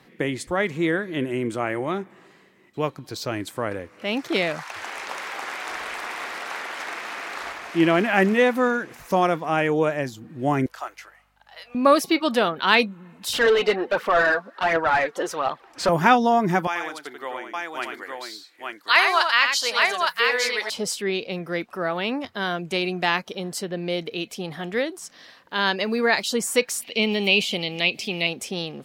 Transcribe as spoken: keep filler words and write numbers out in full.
based right here in Ames, Iowa. Welcome to Science Friday. Thank you. You know, I, I never thought of Iowa as wine country. Most people don't. I surely didn't before I arrived as well. So how long have Iowans been growing wine grapes? Iowa actually has Iowa a very actually rich history in grape growing, um, dating back into the mid eighteen hundreds. Um, and we were actually sixth in the nation in nineteen nineteen